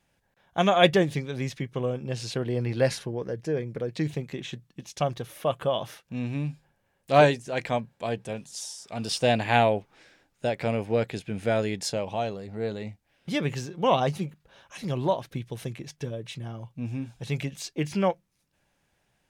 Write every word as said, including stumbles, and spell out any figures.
And I don't think that these people are necessarily any less for what they're doing, but I do think it should. It's time to fuck off. Mm-hmm. I I can't. I don't understand how that kind of work has been valued so highly. Really. Yeah, because well, I think I think a lot of people think it's dirge now. Mm-hmm. I think it's it's not.